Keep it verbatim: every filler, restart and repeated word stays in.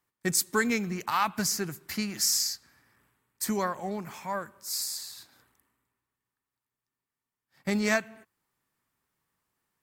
It's bringing the opposite of peace to our own hearts. And yet,